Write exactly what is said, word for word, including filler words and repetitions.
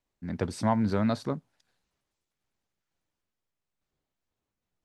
انت بتسمعه من زمان اصلا؟